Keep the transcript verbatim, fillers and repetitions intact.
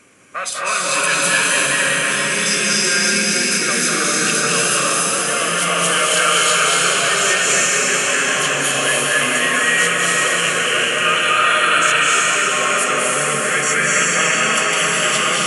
Was wollen Sie denn von